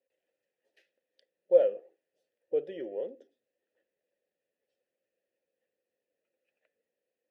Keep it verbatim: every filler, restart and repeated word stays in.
Well, what do you want?